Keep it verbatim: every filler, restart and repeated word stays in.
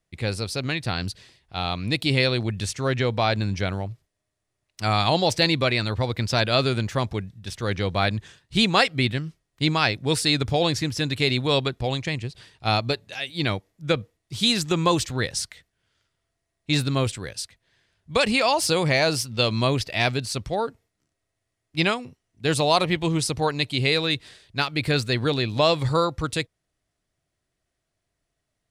because I've said many times, um, Nikki Haley would destroy Joe Biden in general. Uh, almost anybody on the Republican side other than Trump would destroy Joe Biden. He might beat him. He might. We'll see. The polling seems to indicate he will, but polling changes. Uh, but, uh, you know, the he's the most risk. He's the most risk. But he also has the most avid support. You know, there's a lot of people who support Nikki Haley, not because they really love her particular